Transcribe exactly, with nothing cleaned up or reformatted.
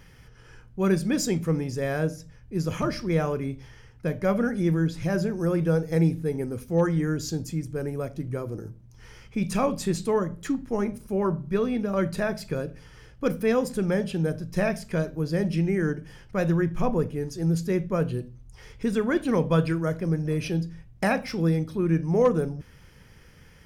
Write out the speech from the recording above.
What is missing from these ads is the harsh reality that Governor Evers hasn't really done anything in the four years since he's been elected governor. He touts historic two point four billion dollars tax cut, but fails to mention that the tax cut was engineered by the Republicans in the state budget. His original budget recommendations actually included more than